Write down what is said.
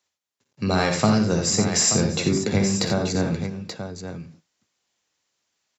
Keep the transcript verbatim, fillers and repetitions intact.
My father thinks to paint them.